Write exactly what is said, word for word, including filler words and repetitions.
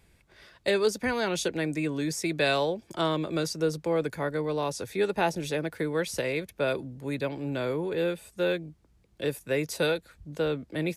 It was apparently on a ship named the Lucy Bell. Um, most of those aboard the cargo were lost. A few of the passengers and the crew were saved, but we don't know if the if they took the any